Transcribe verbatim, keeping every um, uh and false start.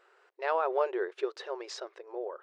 Now I wonder if you'll tell me something more.